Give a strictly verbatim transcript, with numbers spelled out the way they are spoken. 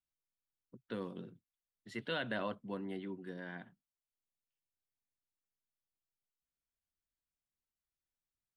Betul. Di situ ada outboundnya juga.